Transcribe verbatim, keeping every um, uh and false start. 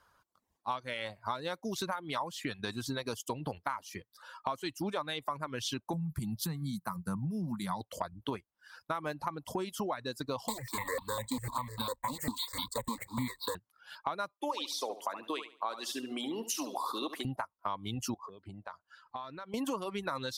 OK， 好，因为故事它描选的就是那个总统大选，好，所以主角那一方他们是公平正义党的幕僚团队，那么他们推出来的这个候选人呢，就是他们的党主席叫做刘月珍。好，那对手团队啊，就是民主和平党啊，民主和平党啊，那民主和平党呢是